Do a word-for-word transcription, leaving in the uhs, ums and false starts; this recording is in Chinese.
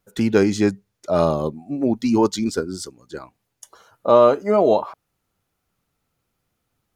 T 的一些呃目的或精神是什么？这样？呃，因为我